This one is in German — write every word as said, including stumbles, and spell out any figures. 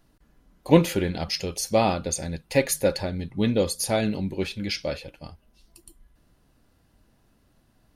Grund für den Absturz war, dass eine Textdatei mit Windows-Zeilenumbrüchen gespeichert war.